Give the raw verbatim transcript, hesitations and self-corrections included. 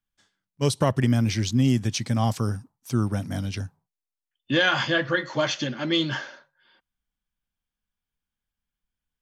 most property managers need that you can offer through a Rent Manager? Yeah, yeah, great question. I mean,